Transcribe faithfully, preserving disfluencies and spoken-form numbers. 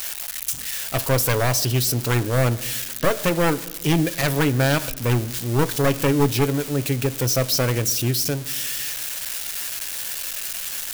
Of course, they lost to Houston three one, but they were in every map. They looked like they legitimately could get this upset against Houston.